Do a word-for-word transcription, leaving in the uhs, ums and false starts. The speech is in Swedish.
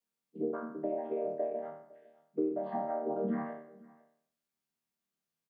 Vi behöver